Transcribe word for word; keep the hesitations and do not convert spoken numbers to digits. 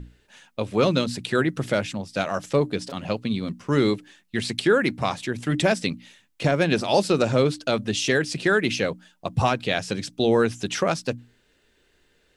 of well-known security professionals that are focused on helping you improve your security posture through testing. Kevin is also the host of the Shared Security Show, a podcast that explores the trust that